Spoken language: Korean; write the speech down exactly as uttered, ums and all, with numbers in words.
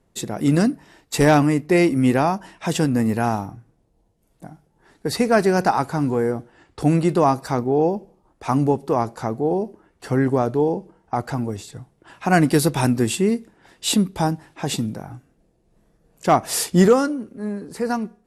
이는 재앙의 때임이라 하셨느니라. 세 가지가 다 악한 거예요. 동기도 악하고 방법도 악하고 결과도 악한 것이죠. 하나님께서 반드시 심판하신다. 자, 이런 세상